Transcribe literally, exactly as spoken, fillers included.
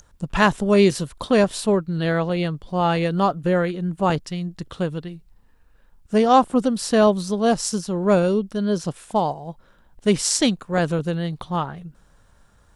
The pathways of cliffs ordinarily imply a not very inviting declivity. They offer themselves less as a road than as a fall. They sink rather than incline.